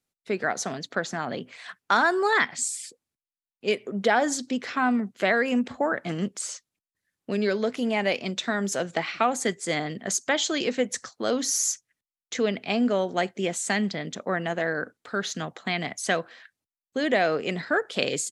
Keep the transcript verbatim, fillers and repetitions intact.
figure out someone's personality, unless it does become very important when you're looking at it in terms of the house it's in, especially if it's close to an angle like the ascendant or another personal planet. So Pluto, in her case,